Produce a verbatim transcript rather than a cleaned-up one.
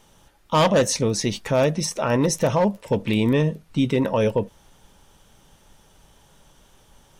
Arbeitslosigkeit ist eines der Hauptprobleme, die den Euro